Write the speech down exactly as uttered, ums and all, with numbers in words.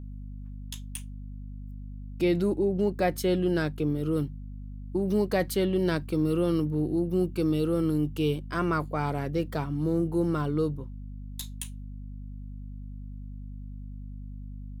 Kedu ugwu kacha elu na Cameroon? Ugwu kacha elu na Cameroon bụ ugwu Cameroon nke a makwaara dịka Mongo Malobo.